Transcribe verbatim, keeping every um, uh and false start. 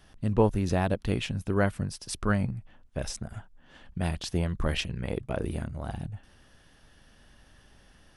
In both these adaptations, the reference to spring, Vesna, matched the impression made by the young lad.